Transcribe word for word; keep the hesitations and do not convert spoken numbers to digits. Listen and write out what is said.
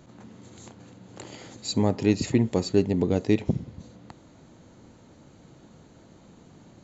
смотреть фильм последний богатырь